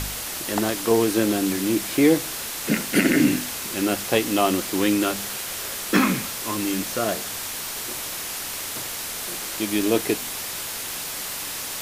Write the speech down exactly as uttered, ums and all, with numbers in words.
and that goes in underneath here, and that's tightened on with the wing nut on the inside. Give you a look at